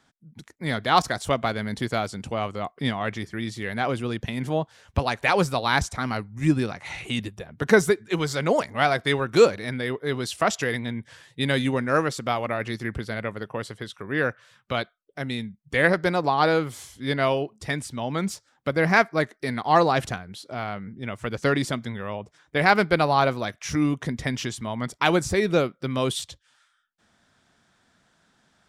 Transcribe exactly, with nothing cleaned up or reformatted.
you know, Dallas got swept by them in two thousand twelve, the, you know, R G three's year, and that was really painful. But like, that was the last time I really like hated them, because it, it was annoying, right? Like, they were good, and they it was frustrating, and you know, you were nervous about what R G three presented over the course of his career. But I mean, there have been a lot of, you know, tense moments, but there have, like, in our lifetimes, um, you know, for the thirty something year old, there haven't been a lot of like true contentious moments. I would say the the most